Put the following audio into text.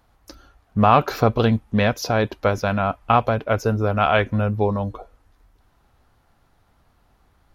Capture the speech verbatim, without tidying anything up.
Mark verbringt mehr Zeit bei seiner Arbeit als in seiner eigenen Wohnung.